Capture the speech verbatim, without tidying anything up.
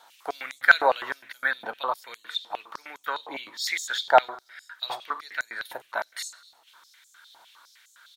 comunicar-ho a l'Ajuntament de Palafolls, al promotor i, si s'escau, als propietaris afectats.